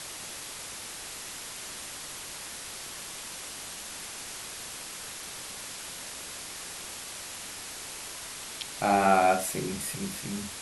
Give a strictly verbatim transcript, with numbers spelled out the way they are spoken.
Ah, sim, sim, sim.